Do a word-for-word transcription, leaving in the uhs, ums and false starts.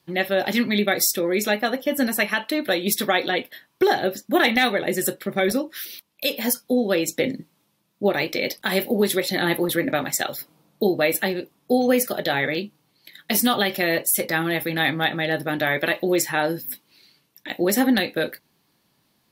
I never, I didn't really write stories like other kids unless I had to, but I used to write like blurbs. What I now realise is a proposal. It has always been what I did. I have always written, and I've always written about myself. Always. I've always got a diary. It's not like a sit down every night and write in my leather bound diary, but I always have, I always have a notebook.